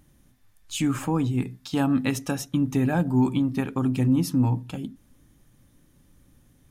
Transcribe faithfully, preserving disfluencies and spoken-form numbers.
Ĉiufoje, kiam estas interago inter organismo kaj